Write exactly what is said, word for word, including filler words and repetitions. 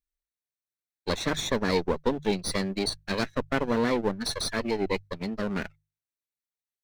La xarxa d'aigua contra incendis agafa part de l'aigua necessària directament del mar.